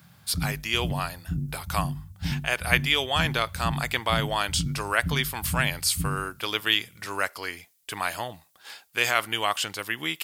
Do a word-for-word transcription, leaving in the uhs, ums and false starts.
It's ideal wine dot com. At ideal wine dot com, I can buy wines directly from France for delivery directly to my home. They have new auctions every week,